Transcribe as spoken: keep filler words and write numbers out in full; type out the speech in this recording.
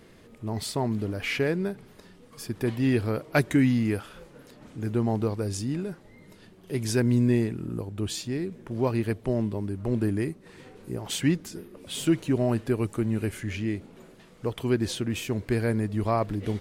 l'ensemble de la chaîne, c'est-à-dire accueillir les demandeurs d'asile, examiner leur dossier, pouvoir y répondre dans des bons délais, et ensuite, ceux qui auront été reconnus réfugiés, leur trouver des solutions pérennes et durables, et donc